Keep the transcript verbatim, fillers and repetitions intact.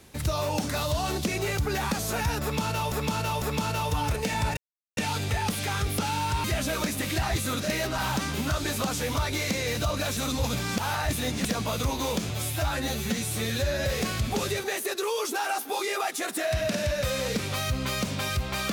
Кто у колонки не пляшет, манов, манов, мановарня, ряд без конца. Где же вы, стекля и сюртына? Нам без вашей магии долго шурнут. А если не тем подругу, станет веселей. Будем вместе дружно распугивать чертей.